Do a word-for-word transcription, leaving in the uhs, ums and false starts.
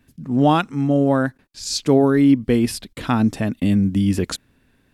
want more story-based content in these experiences.